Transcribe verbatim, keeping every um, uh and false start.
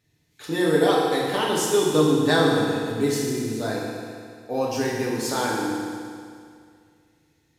clear it up and kind of still double down on it. And basically it was like all Dre did was sign him.